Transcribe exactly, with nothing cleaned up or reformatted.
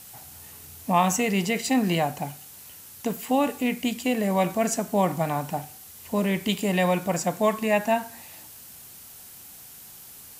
वहाँ से रिजेक्शन लिया था, तो चार सौ अस्सी के लेवल पर सपोर्ट बना था, चार सौ अस्सी के लेवल पर सपोर्ट लिया था,